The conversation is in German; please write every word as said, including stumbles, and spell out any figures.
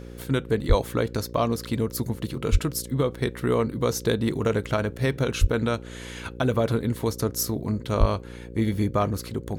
findet, wenn ihr auch vielleicht das Bahnhofskino zukünftig unterstützt über Patreon, über Steady oder der kleine PayPal-Spender. Alle weiteren Infos dazu unter w w w punkt bahnhofskino punkt